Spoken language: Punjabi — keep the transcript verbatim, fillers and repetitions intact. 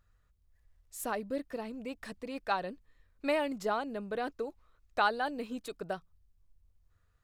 ਸਾਈਬਰ ਕ੍ਰਾਈਮ ਦੇ ਖ਼ਤਰੇ ਕਾਰਨ ਮੈਂ ਅਣਜਾਣ ਨੰਬਰਾਂ ਤੋਂ ਕਾਲਾਂ ਨਹੀਂ ਚੁੱਕਦਾ।